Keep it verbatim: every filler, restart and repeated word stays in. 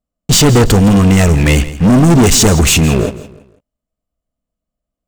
Ciendetwo muno ni arume muno iria cia gucinwo.